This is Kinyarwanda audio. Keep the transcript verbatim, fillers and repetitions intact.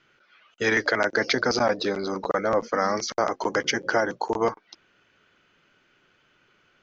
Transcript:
yerekana agace kazagenzurwa n abafaransa ako gace kari kuba